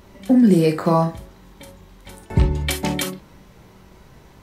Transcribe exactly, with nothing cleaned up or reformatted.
u mlijeko.